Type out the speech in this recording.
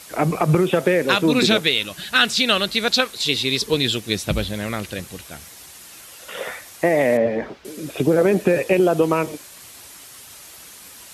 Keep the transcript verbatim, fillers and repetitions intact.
A, a bruciapelo. A subito. bruciapelo. Anzi, no, non ti facciamo. Sì, ci rispondi su questa, poi ce n'è un'altra importante. Eh, sicuramente è la domanda